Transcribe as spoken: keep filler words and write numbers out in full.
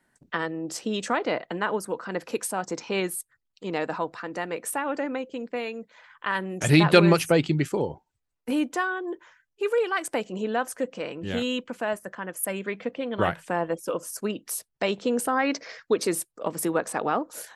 And he tried it. And that was what kind of kickstarted his, you know, the whole pandemic sourdough making thing. And had he done was, much baking before? He'd done, he really likes baking. He loves cooking. Yeah. He prefers the kind of savory cooking, and right. I prefer the sort of sweet baking side, which is obviously works out well.